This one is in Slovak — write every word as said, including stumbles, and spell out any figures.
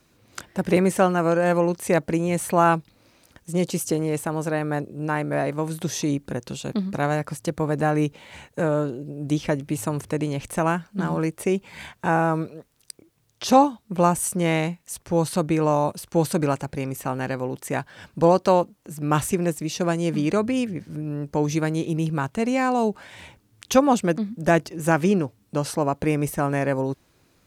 Tá priemyselná revolúcia priniesla znečistenie samozrejme najmä aj vo vzduší, pretože uh-huh. práve ako ste povedali, dýchať by som vtedy nechcela uh-huh. na ulici. Um, čo vlastne spôsobilo, spôsobila tá priemyselná revolúcia? Bolo to masívne zvyšovanie výroby, používanie iných materiálov? Čo môžeme uh-huh. dať za vinu doslova priemyselnej revolúcie?